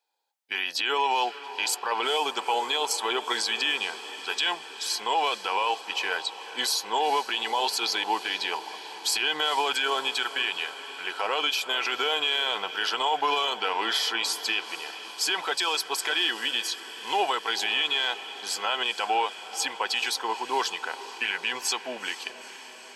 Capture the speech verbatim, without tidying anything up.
Переделывал, исправлял и дополнял свое произведение, затем снова отдавал в печать и снова принимался за его переделку. Всеми овладело нетерпение. Лихорадочное ожидание напряжено было до высшей степени. Всем хотелось поскорее увидеть новое произведение знамени того симпатического художника и любимца публики.